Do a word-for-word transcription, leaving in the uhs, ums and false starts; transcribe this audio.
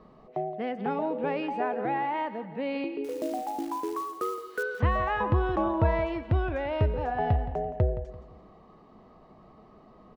There's no place I'd rather be. I would wait forever.